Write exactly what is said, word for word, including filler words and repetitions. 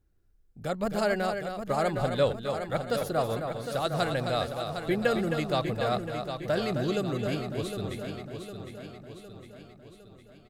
గర్భధారణ ప్రారంభంలో రక్తస్రావం సాధారణంగా పిండం నుండి కాకుండా తల్లి మూలం నుండి వస్తుంది.